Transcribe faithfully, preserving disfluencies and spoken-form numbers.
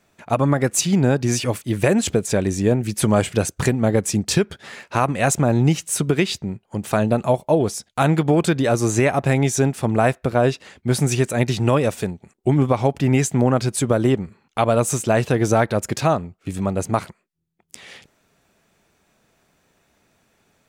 Aber Magazine, die sich auf Events spezialisieren, wie zum Beispiel das Printmagazin Tipp, haben erstmal nichts zu berichten und fallen dann auch aus. Angebote, die also sehr abhängig sind vom Live-Bereich, müssen sich jetzt eigentlich neu erfinden, um überhaupt die nächsten Monate zu überleben. Aber das ist leichter gesagt als getan. Wie will man das machen?